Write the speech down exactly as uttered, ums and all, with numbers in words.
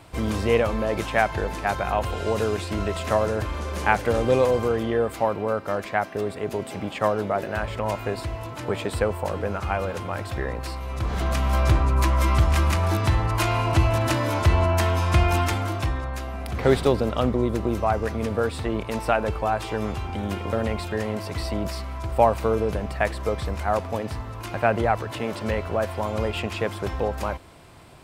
The Zeta Omega chapter of Kappa Alpha Order received its charter. After a little over a year of hard work, our chapter was able to be chartered by the national office, which has so far been the highlight of my experience. Coastal is an unbelievably vibrant university. Inside the classroom, the learning experience exceeds far further than textbooks and PowerPoints. I've had the opportunity to make lifelong relationships with both my